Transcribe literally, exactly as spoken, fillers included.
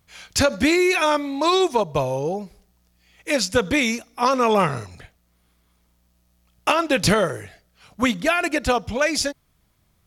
To be unmovable is to be unalarmed, undeterred. We got to get to a place in